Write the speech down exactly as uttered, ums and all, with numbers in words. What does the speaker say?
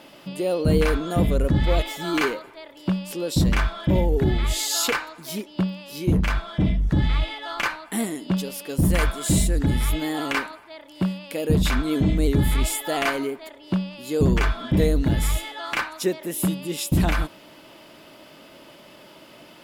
Делаю новый работ, yeah. Слушай, оу, щит, е, е. Чё сказать еще не знаю. Короче, не умею фристайлить. Йоу, Демос, чё ты сидишь там?